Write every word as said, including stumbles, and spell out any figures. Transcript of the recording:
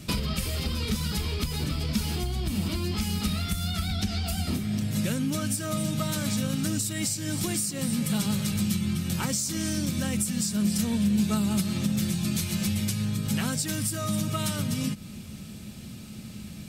跟我走吧，这路随时会陷塌，还是来自伤痛吧，那就走吧。你